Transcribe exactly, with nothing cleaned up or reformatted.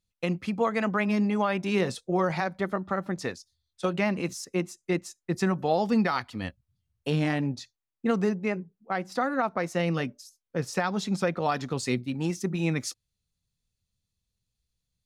and people are going to bring in new ideas or have different preferences. So again, it's it's it's it's an evolving document. And you know, the, the, I started off by saying like establishing psychological safety needs to be an experience